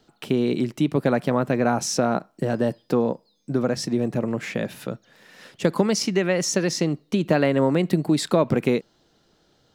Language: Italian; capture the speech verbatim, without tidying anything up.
che il tipo che l'ha chiamata grassa le ha detto dovresti diventare uno chef. Cioè come si deve essere sentita lei nel momento in cui scopre che